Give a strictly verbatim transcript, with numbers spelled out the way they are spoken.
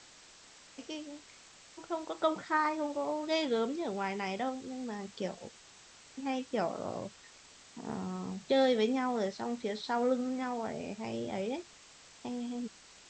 Cái không có công khai, không có ghê gớm như ở ngoài này đâu, nhưng mà kiểu hay kiểu ờ, chơi với nhau rồi xong phía sau lưng nhau rồi hay ấy ấy hay, hay